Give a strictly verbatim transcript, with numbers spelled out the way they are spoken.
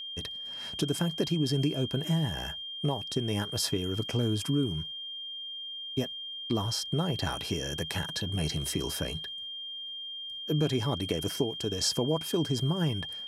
to the fact that he was in the open air, not in the atmosphere of a closed room. Yet last night out here the cat had made him feel faint. But he hardly gave a thought to this, for what filled his mind